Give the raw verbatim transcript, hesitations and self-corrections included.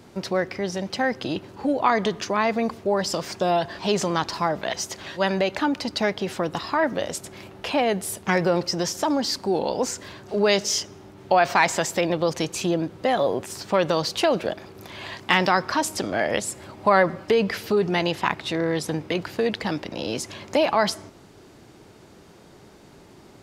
Workers in Turkey who are the driving force of the hazelnut harvest. When they come to Turkey for the harvest, kids are going to the summer schools, which O F I Sustainability team builds for those children. And our customers, who are big food manufacturers and big food companies, they are